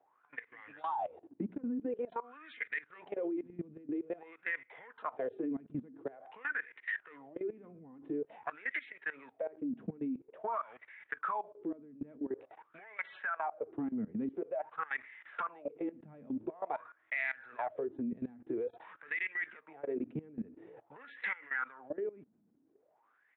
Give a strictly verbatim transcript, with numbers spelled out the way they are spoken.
Why? Because they think he's a loser. They think, you know, we, they, they, they, they have quotes out there saying, like, he's a crap candidate. They really don't want to. And the interesting thing is, back in twenty twelve, the Koch brother network more or less shut out the primary. They spent that time funding anti-Obama ads and efforts and, and activists, but they didn't really get behind any candidate. This time around, they're really